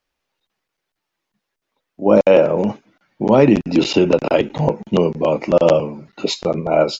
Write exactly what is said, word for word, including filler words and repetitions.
Well, why did you say that I don't know about love? the son asked.